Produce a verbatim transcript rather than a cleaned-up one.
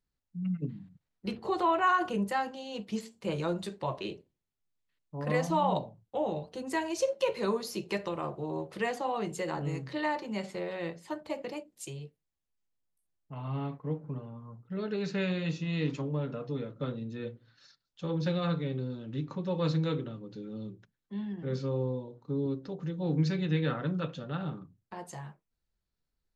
음. 리코더랑 굉장히 비슷해, 연주법이. 그래서, 어, 어, 굉장히 쉽게 배울 수 있겠더라고. 그래서 이제 나는 음. 클라리넷을 선택을 했지. 아, 그렇구나. 클라리넷이 정말 나도 약간 이제 처음 생각하기에는 리코더가 생각이 나거든. 음, 그래서 그 또 그리고 음색이 되게 아름답잖아. 맞아.